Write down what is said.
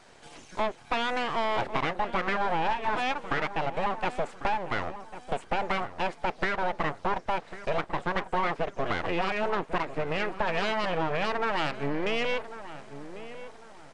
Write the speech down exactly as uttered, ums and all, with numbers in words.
Están eh, esperando el llamado de ellos para que les digan que suspendan, suspendan este paro de transporte y las personas puedan circular. Y hay un ofrecimiento ya del gobierno de mil